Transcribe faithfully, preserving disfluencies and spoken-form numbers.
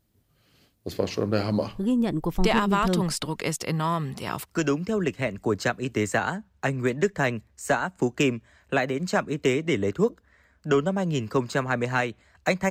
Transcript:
Ghi nhận của phóng viên Der Erwartungsdruck ist enorm, der auf... Cứ đúng theo lịch hẹn của trạm y tế xã, anh Nguyễn Đức Thành, xã Phú Kim lại đến trạm y tế để lấy thuốc. Đầu năm hai nghìn không trăm hai mươi hai, anh Thanh